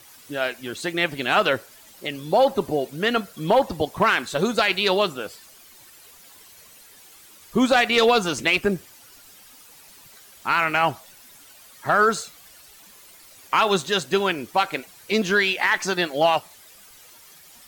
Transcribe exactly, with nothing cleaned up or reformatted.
uh, your significant other in multiple minim- multiple crimes. So whose idea was this? Whose idea was this, Nathan? I don't know. Hers? I was just doing fucking injury accident law.